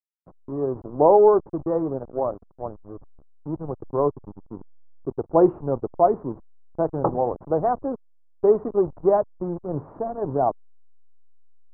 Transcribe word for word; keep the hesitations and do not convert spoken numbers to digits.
is lower today than it was twenty years ago, even with the growth of the the deflation of the prices taking them lower. So they have to basically get the incentives out.